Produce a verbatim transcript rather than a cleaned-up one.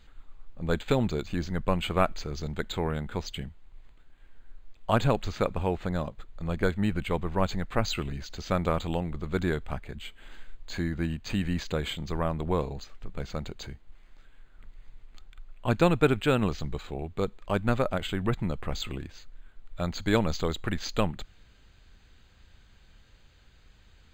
and they'd filmed it using a bunch of actors in Victorian costume. I'd helped to set the whole thing up, and they gave me the job of writing a press release to send out along with the video package to the T V stations around the world that they sent it to. I'd done a bit of journalism before, but I'd never actually written a press release, and to be honest, I was pretty stumped